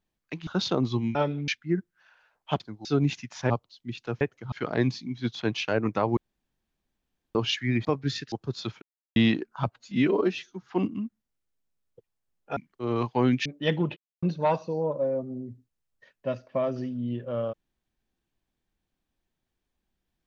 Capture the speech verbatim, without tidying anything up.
eigentlich Interesse an so einem ähm, Spiel. Hab so nicht die Zeit gehabt, mich da fett gehabt, für eins irgendwie zu entscheiden. Und da wurde es auch schwierig, war bis jetzt Gruppe zu finden. Wie habt ihr euch gefunden? Ähm, äh, Rollenspiel? Ja gut, uns war es so, ähm, dass quasi äh,